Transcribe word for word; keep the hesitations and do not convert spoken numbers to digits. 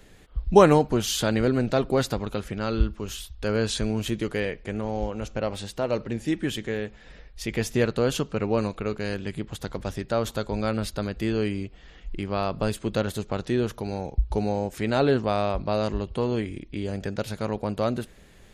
Bueno, pues a nivel mental cuesta, porque al final pues te ves en un sitio que, que no, no esperabas estar al principio, sí que, sí que es cierto eso, pero bueno, creo que el equipo está capacitado, está con ganas, está metido y, y va, va a disputar estos partidos como, como finales, va, va a darlo todo y, y a intentar sacarlo cuanto antes.